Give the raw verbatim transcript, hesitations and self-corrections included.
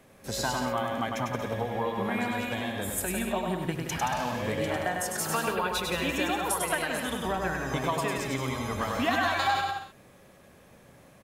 The sound of my, my trumpet to the whole world remembers really? His band. And so you owe him big time. I owe him big time. Yeah, that's it's fun to watch you guys. He's almost like his little brother in a way. He calls me his evil younger brother. Yeah!